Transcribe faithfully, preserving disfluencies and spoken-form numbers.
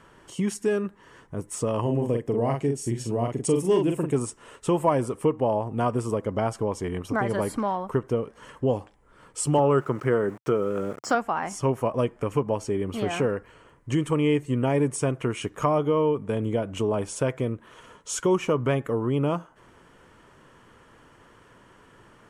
Houston. That's uh, home of like the Rockets, the Houston Rockets. So it's a little different because SoFi is football. Now this is like a basketball stadium. So right, think so of like small. crypto. Well, smaller compared to SoFi. SoFi, like the football stadiums yeah. for sure. June twenty-eighth, United Center, Chicago. Then you got July second, Scotiabank Arena.